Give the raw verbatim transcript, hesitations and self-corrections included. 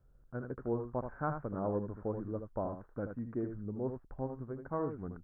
and it was but half an hour before he left Bath that you gave him the most positive encouragement.